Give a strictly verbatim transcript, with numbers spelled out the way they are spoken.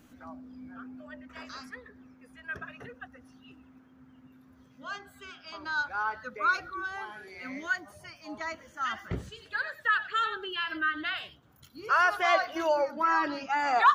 I'm going to David too. Because then nobody do nothing to you. One sit in uh, the break room and one sit in David's office. She's going to stop calling me out of my name. You I said you're a whiny ass.